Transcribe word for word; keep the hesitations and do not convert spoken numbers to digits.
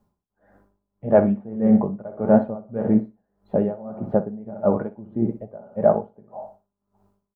Erabiltzaileen kontrako erasoak, berriz, zailagoak izaten dira aurreikusi eta eragozteko.